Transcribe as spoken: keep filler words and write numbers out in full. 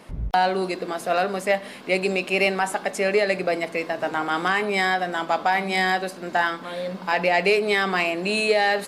lalu gitu, masa lalu maksudnya dia lagi mikirin masa kecil dia, lagi banyak cerita tentang mamanya, tentang papanya, terus tentang adik-adiknya, main dia.